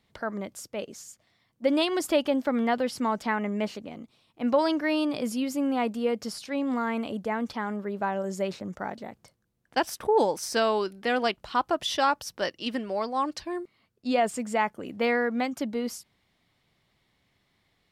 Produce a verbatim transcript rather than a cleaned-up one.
permanent space. The name was taken from another small town in Michigan, and Bowling Green is using the idea to streamline a downtown revitalization project. That's cool. So they're like pop-up shops, but even more long-term? Yes, exactly. They're meant to boost